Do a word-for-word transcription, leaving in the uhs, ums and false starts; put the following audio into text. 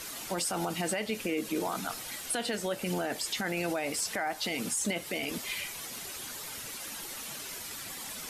or someone has educated you on them, such as licking lips, turning away, scratching, sniffing,